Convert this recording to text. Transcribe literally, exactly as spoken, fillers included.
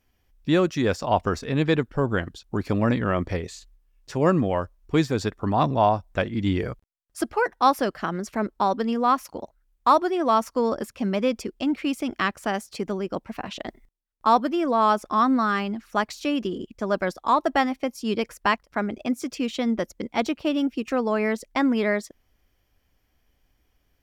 V L G S offers innovative programs where you can learn at your own pace. To learn more, please visit vermont law dot e d u. Support also comes from Albany Law School. Albany Law School is committed to increasing access to the legal profession. Albany Law's online FlexJD delivers all the benefits you'd expect from an institution that's been educating future lawyers and leaders